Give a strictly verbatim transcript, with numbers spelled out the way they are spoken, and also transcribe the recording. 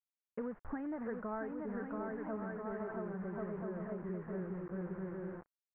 It was plain that her guards and her guards